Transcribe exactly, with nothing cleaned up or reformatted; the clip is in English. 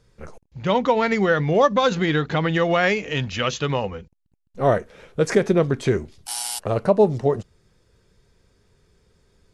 Don't go anywhere. More BuzzMeter coming your way in just a moment. All right, let's get to number two. Uh, a couple of important